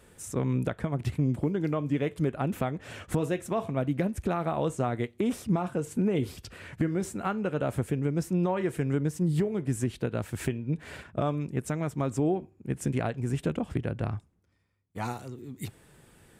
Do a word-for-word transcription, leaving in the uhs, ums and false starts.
Um, da können wir im Grunde genommen direkt mit anfangen. Vor sechs Wochen war die ganz klare Aussage, ich mache es nicht. Wir müssen andere dafür finden, wir müssen neue finden, wir müssen junge Gesichter dafür finden. Ähm, jetzt sagen wir es mal so, jetzt sind die alten Gesichter doch wieder da. Ja, also ich